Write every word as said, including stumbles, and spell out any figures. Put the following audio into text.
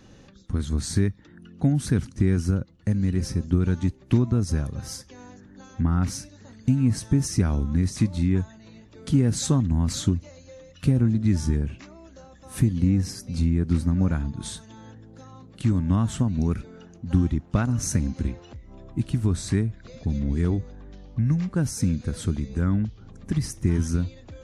pois você, com certeza, é merecedora de todas elas, mas, em especial neste dia, que é só nosso, quero lhe dizer, Feliz Dia dos Namorados. Que o nosso amor dure para sempre e que você, como eu, nunca sinta solidão, tristeza